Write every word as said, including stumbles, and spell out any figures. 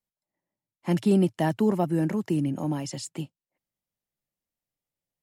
Hän kiinnittää turvavyön rutiininomaisesti.